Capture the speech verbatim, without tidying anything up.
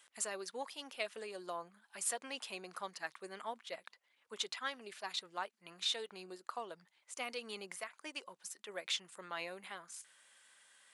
As I was walking carefully along, I suddenly came in contact with an object, which a timely flash of lightning showed me was a column, standing in exactly the opposite direction from my own house.